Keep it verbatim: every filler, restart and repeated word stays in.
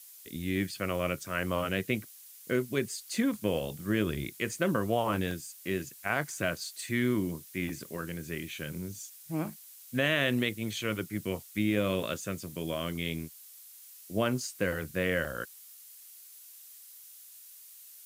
you've spent a lot of time on. I think it's twofold, really. It's number one is is access to these organizations, huh? Then making sure that people feel a sense of belonging once they're there.